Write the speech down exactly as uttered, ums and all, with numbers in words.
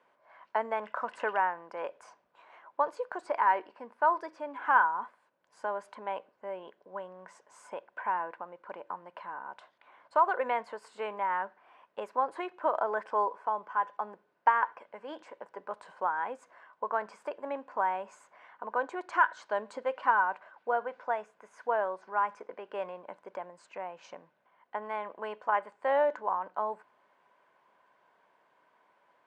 and then cut around it. Once you've cut it out, you can fold it in half so as to make the wings sit proud when we put it on the card. So all that remains for us to do now is, once we've put a little foam pad on the back of each of the butterflies, we're going to stick them in place, and we're going to attach them to the card where we placed the swirls right at the beginning of the demonstration. And then we apply the third one over